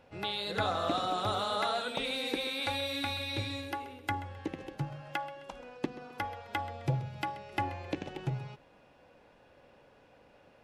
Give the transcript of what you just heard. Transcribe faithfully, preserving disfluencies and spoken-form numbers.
निराली